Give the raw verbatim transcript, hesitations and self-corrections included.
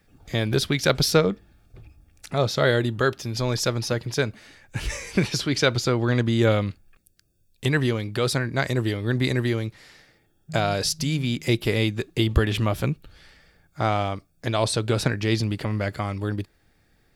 And this week's episode, oh, sorry, I already burped and it's only seven seconds in. This week's episode, we're going to be um, interviewing Ghost Hunter, not interviewing, we're going to be interviewing uh, Stevie, a k a the, A British Muffin. Um, and also Ghost Hunter Jason be coming back on. We're going to be